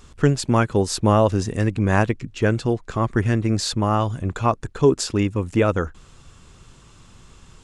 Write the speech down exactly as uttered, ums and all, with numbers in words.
Prince Michael smiled his enigmatic, gentle, comprehending smile and caught the coat sleeve of the other.